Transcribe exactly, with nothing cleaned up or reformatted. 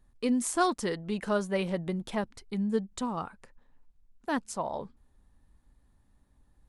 insulted because they had been kept in the dark. That's all.